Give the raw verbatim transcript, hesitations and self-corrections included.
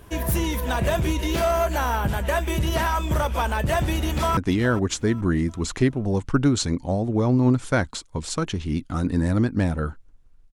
The air which they breathed was capable of producing all the well-known effects of such a heat on inanimate matter.